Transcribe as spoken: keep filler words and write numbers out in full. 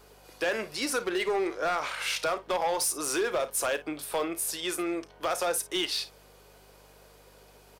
Denn diese Belegung ja, stammt noch aus Silberzeiten von Season, was weiß ich.